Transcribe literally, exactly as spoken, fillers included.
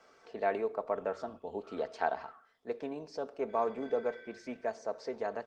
खिलाड़ियों का प्रदर्शन बहुत ही अच्छा रहा, लेकिन इन सब के बावजूद अगर कृषि का सबसे ज़्यादा